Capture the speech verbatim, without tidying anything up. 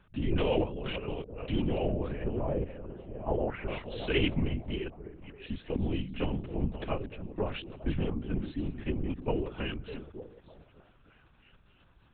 You know, you know, save me here. She suddenly jumped from the couch and rushed to him and seized him with both hands.